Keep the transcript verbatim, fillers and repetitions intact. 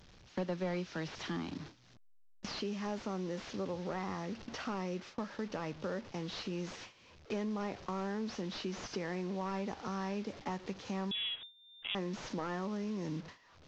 for the very first time. She has on this little rag tied for her diaper, and she's in my arms, and she's staring wide-eyed at the camera and smiling, and